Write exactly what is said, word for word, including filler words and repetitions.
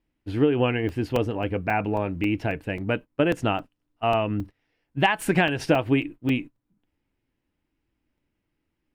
was really wondering if this wasn't like a Babylon Bee type thing, but but it's not. Um, that's the kind of stuff we we